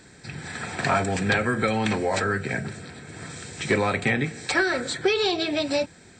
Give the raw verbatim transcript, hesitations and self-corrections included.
I will never go in the water again. Did you get a lot of candy? Tons. We didn't even hit